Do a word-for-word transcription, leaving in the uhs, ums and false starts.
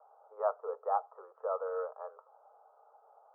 you have to adapt to each other, and